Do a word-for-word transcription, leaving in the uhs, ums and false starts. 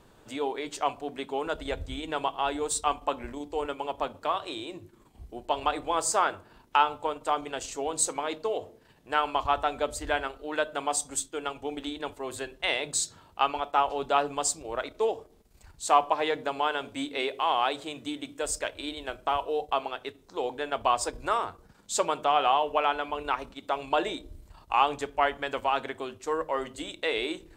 D O H ang publiko na tiyakin na maayos ang pagluluto ng mga pagkain upang maiwasan ang kontaminasyon sa mga ito. Nang makatanggap sila ng ulat na mas gusto ng bumili ng frozen eggs ang mga tao dahil mas mura ito. Sa pahayag naman ng B A I, hindi ligtas kainin ng tao ang mga itlog na nabasag na. Samantala, wala namang nakikitang mali ang Department of Agriculture or D A